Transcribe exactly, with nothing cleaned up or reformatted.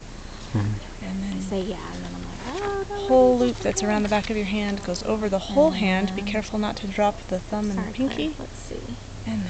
And then say yeah, and then I'm like, oh, no, whole loop that's around the back of your hand goes over the whole hand. Be careful not to drop the thumb and the pinky. Let's see. And